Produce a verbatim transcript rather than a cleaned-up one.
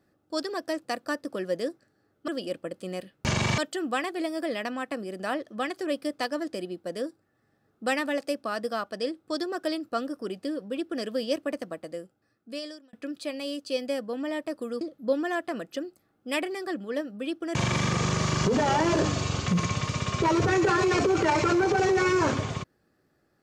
பொதுமக்கள் தற்காத்துக் கொள்வது உணர்வு ஏற்படுத்தினர். மற்றும் வனவிலங்குகள் நடமாட்டம் இருந்தால் வனத்துறைக்கு தகவல் தெரிவிப்பது, வனவளத்தை பாதுகாப்பதில் பொதுமக்களின் பங்கு குறித்து விழிப்புணர்வு ஏற்படுத்தப்பட்டது. வேலூர் மற்றும் சென்னையைச் சேர்ந்த பொம்மலாட்ட குழு பொம்மலாட்டம் மற்றும் நடனங்கள் மூலம் விழிப்புணர்வு.